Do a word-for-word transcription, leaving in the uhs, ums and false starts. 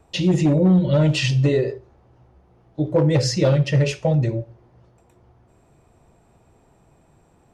Tive um antes de... O comerciante respondeu.